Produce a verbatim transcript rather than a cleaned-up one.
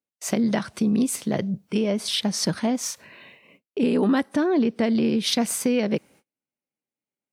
celle d'Artémis, la déesse chasseresse. Et au matin, elle est allée chasser avec